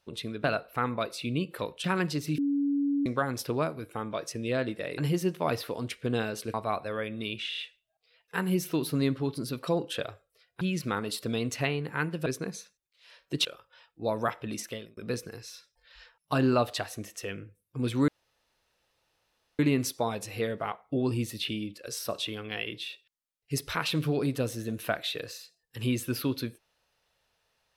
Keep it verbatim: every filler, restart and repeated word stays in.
launching the develop Fanbyte's unique culture, challenges he brands to work with Fanbytes in the early days, and his advice for entrepreneurs looking to carve out their own niche, and his thoughts on the importance of culture. He's managed to maintain and develop business the ch- while rapidly scaling the business. I love chatting to Tim and was really, really inspired to hear about all he's achieved at such a young age. His passion for what he does is infectious, and he's the sort of